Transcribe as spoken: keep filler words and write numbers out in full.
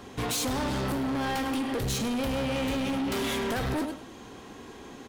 Siya kung mati pa